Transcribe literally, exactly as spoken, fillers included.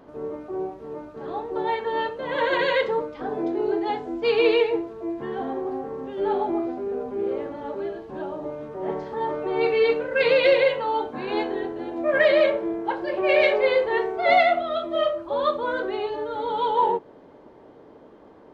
Down by the meadow, down to the sea, flow, flow, the river will flow. The turf may be green or withered the tree, but the heat is the same on the cobble below.